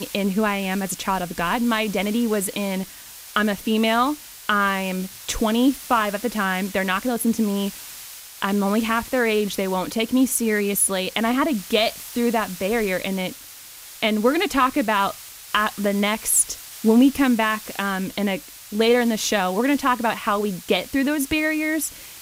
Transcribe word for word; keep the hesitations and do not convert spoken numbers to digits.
in who I am as a child of God. My identity was in, I'm a female, I'm twenty-five at the time, they're not going to listen to me, I'm only half their age, they won't take me seriously, and I had to get through that barrier, and it, and we're going to talk about at the next, when we come back um, in a later in the show, we're going to talk about how we get through those barriers